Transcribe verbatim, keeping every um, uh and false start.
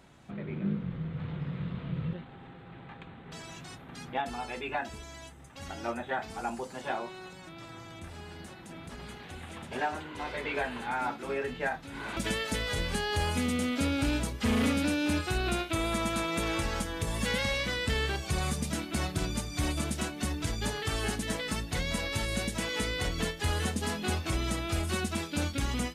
Kaibigan. Yan mga kaibigan. Tanggaw na siya, malambot na siya oh. Kailangan mga kaibigan, uh, blower rin siya.